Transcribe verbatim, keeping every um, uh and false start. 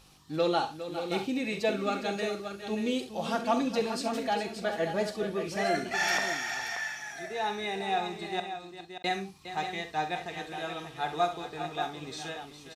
ললা এখিনি ৰিজাল্ট লোৱাৰ কাৰণে তুমি অহা কামিং জেনাৰেশ্যনৰ কাৰণে কিবা এডভাইস কৰিব বিচাৰা নেকি যদি আমি এনে যদি এম থাকে টাৰ্গেট থাকে যদি আমি হাৰ্ড ওয়ার্ক কৰো তেনহলে আমি নিশ্চয়